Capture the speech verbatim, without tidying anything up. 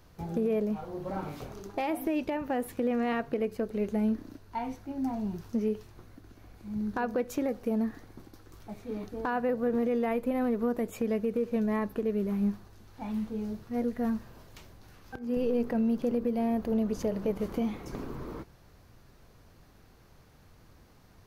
ये ले, ऐसे ही टाइम पास के लिए मैं आपके लिए चॉकलेट लाई। आइसक्रीम लाई है जी, आपको अच्छी लगती है ना? अच्छी लगती है। आप एक बार मेरे लाई थी ना, मुझे बहुत अच्छी लगी थी, फिर मैं आपके लिए भी लाई हूँ। Thank you. वेलकम जी। एक अम्मी के लिए भी लाए हैं, तो उन्हें भी चल के देते हैं।